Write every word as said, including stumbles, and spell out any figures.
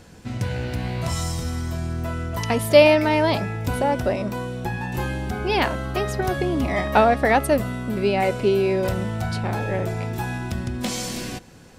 I stay in my lane. Exactly. Yeah, thanks for being here. Oh, I forgot to V I P you in chat, Rick.